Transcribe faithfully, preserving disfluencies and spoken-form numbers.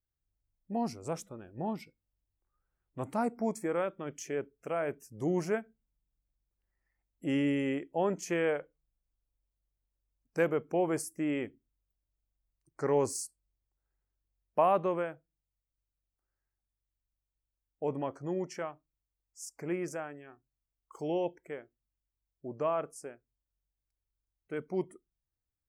Može, zašto ne? Može. No taj put vjerojatno će trajati duže i on će tebe povesti kroz padove, odmaknuća, sklizanja, klopke, udarce. To je put